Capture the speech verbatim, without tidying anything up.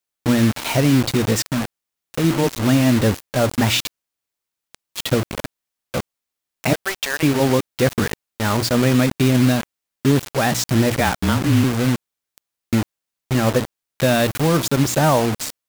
when heading to this kind of fabled land of, of Meshtopia. So every journey will look different. You know, somebody might be in the northwest and they've got mountain moving. You know, the, the dwarves themselves